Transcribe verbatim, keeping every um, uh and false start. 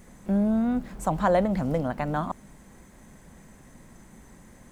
อืม สองพัน แล้วหนึ่งแถมหนึ่งละกันเนาะ